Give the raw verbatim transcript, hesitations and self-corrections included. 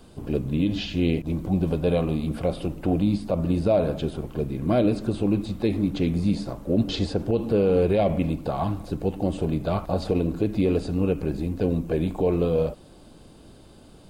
clădiri și, din punct de vedere al infrastructurii, stabilizarea acestor clădiri. Mai ales că soluții tehnice există acum și se pot reabilita, se pot consolida, astfel încât ele să nu reprezinte un pericol